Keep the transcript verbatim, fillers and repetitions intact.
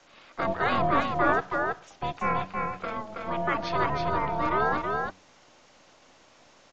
Um, I am a soft speaker. Um, when my children were little,